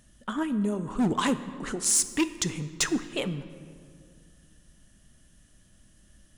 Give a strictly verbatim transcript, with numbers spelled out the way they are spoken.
I know who. I will speak to him, to him.